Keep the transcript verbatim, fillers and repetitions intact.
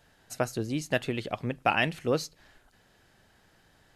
was du siehst, natürlich auch mit beeinflusst.